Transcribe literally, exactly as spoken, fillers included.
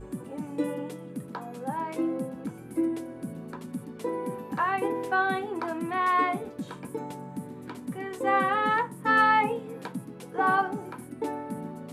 Give me a light. I can find a match, 'cause I, I love